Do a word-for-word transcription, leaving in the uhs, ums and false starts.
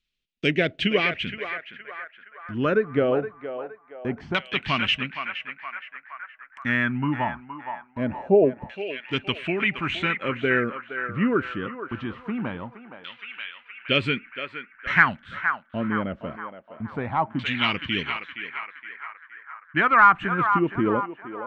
They've got two They've options. Got two options. Let it go, Let it go. accept the punishment, and move on. And hope that the forty percent of their viewership, which is female, doesn't pounce on the N F L and say, how could you not appeal that? The other option is to appeal it.